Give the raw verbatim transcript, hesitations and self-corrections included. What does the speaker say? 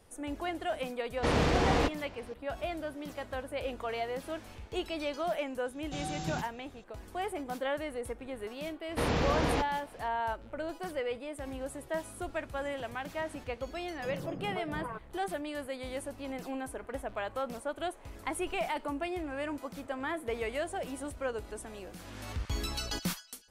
Me encuentro en YoYo, una tienda que surgió en dos mil catorce en Corea del Sur y que llegó en dos mil dieciocho a México. Puedes encontrar desde cepillos de dientes, bolsas, uh, productos de belleza, amigos. Está súper padre la marca, así que acompáñenme a ver, porque además los amigos de Yoyoso tienen una sorpresa para todos nosotros. Así que acompáñenme a ver un poquito más de Yoyoso y sus productos, amigos.